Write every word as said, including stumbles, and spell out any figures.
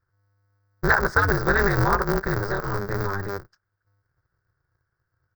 لا بس انا بالنسبه لي نيمار ممكن يبقى زي رونالدينيو عادي.